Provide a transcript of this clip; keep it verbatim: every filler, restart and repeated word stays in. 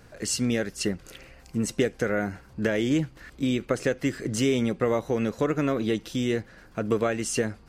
смерти інспектара ДАІ і пасля тых дзеянняў праваахоўных органаў, якія адбываліся